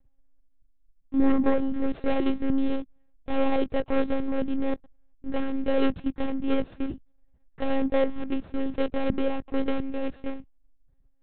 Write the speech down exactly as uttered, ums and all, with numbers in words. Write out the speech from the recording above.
Mobile ছোৱালীজনীয়ে তাইৰ আইতাকৰ জন্মদিনত গান গাই উঠি কান্দি আছিল, কাৰণ তাই ভাবিছিল যে তাই বেয়াকৈ গান গাইছে।